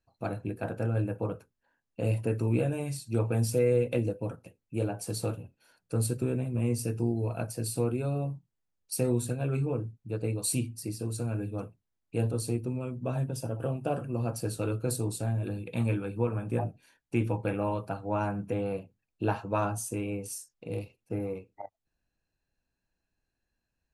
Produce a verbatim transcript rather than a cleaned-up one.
para explicarte lo del deporte. Este, tú vienes, yo pensé el deporte y el accesorio. Entonces tú vienes y me dices, ¿tu accesorio se usa en el béisbol? Yo te digo, sí, sí se usa en el béisbol. Y entonces tú me vas a empezar a preguntar los accesorios que se usan en el, en el béisbol, ¿me entiendes? Tipo pelotas, guantes, las bases, este,